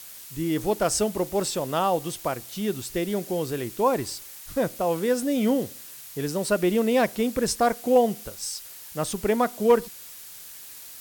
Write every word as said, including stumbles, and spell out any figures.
de votação proporcional dos partidos teriam com os eleitores? Talvez nenhum. Eles não saberiam nem a quem prestar contas na Suprema Corte.